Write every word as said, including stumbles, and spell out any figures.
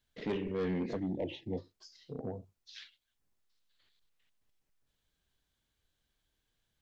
من قبل الألفينات.